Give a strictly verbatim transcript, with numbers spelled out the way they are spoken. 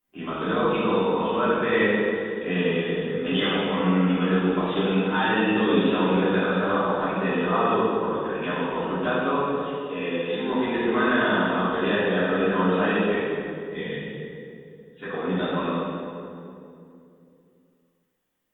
climatológico. Por suerte eh, veníamos con un nivel de ocupación alto y ya un nivel de reservas bastante elevado, por lo que veníamos consultando. Eh, el mismo fin de semana, autoridades de la provincia de Buenos Aires que eh, se comunican con